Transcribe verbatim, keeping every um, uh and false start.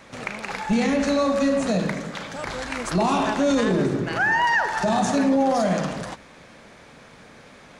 D'Angelo Vincent. Locke Boo. Dawson Warren.